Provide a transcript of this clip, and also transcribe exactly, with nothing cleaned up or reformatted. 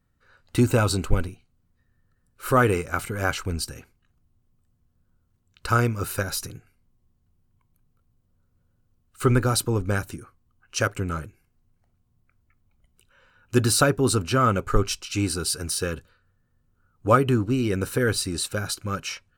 two thousand twenty. Friday after Ash Wednesday. Time of fasting. From the Gospel of Matthew, chapter nine. The disciples of John approached Jesus and said, "Why do we and the Pharisees fast much,